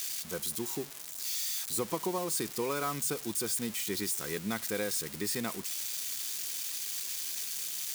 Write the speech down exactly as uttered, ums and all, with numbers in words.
Ve vzduchu zopakoval si tolerance u Cessny čtyři sta jedna, které se kdysi naučil.